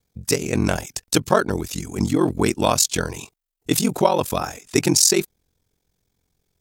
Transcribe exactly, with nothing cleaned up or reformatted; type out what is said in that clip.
day and night, to partner with you in your weight loss journey. If you qualify, they can safely